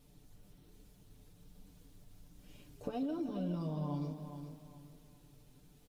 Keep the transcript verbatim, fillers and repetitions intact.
Quello non l'ho